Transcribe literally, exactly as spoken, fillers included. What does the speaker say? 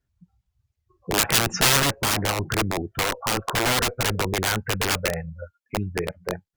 La canzone paga un tributo al colore predominante della band, il verde.